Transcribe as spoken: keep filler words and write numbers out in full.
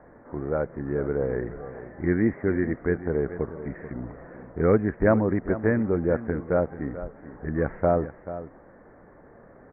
Scusate gli ebrei, il rischio di ripetere è fortissimo e oggi stiamo ripetendo gli attentati e gli assalti